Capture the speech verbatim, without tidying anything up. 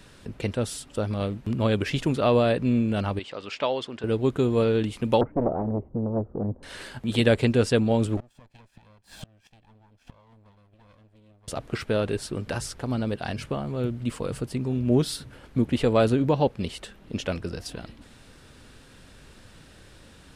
Kennt das, sag ich mal, neue Beschichtungsarbeiten, dann habe ich also Staus unter der Brücke, weil ich eine Baustelle einrichten muss. Und jeder kennt das, der morgens Berufsverkehr fährt, steht irgendwo im Stau, weil er wieder irgendwie was abgesperrt ist. Und das kann man damit einsparen, weil die Feuerverzinkung muss möglicherweise überhaupt nicht instand gesetzt werden.